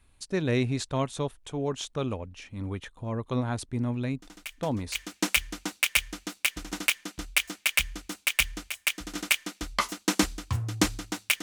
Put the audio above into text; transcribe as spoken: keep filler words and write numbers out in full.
Still, he starts off towards the lodge, in which Coracle has been of late domiciled.